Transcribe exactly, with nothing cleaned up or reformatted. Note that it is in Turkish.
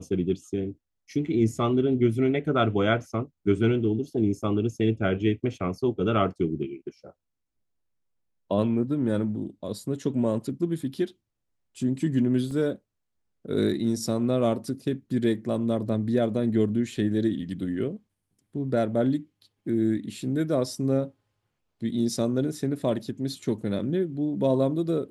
basabilirsin. Çünkü insanların gözünü ne kadar boyarsan, göz önünde olursan insanların seni tercih etme şansı o kadar artıyor bu devirde şu an. Anladım, yani bu aslında çok mantıklı bir fikir. Çünkü günümüzde e, insanlar artık hep bir reklamlardan, bir yerden gördüğü şeylere ilgi duyuyor. Bu berberlik e, işinde de aslında bu insanların seni fark etmesi çok önemli. Bu bağlamda da